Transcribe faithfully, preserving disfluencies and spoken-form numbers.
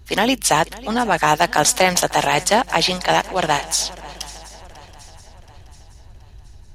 finalitzat una vegada que els trens d'aterratge hagin quedat guardats.